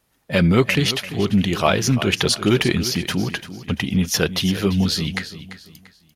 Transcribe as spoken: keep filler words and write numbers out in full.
Ermöglicht wurden die Reisen durch das Goethe-Institut und die Initiative Musik.